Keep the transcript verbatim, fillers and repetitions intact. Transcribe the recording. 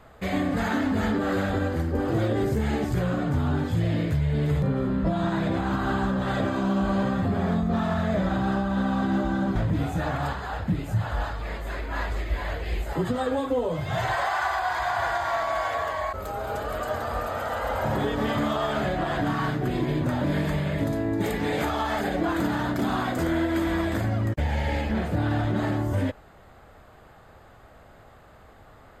Would you like one more?